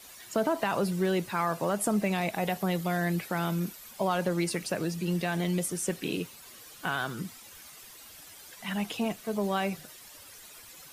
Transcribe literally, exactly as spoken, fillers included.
So I thought that was really powerful. That's something I, I definitely learned from a lot of the research that was being done in Mississippi. Um, and I can't for the life